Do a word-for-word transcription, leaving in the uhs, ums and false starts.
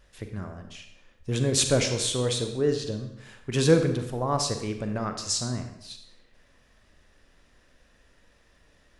knowledge. There's no special source of wisdom which is open to philosophy but not to science.